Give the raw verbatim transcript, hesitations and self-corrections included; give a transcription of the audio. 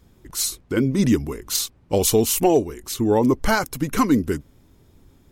then medium wigs, also small wigs who are on the path to becoming big.